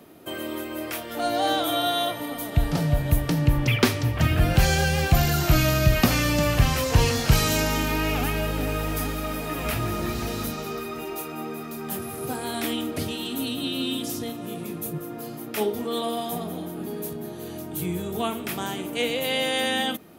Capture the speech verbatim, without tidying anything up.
Oh Lord, you are my everything.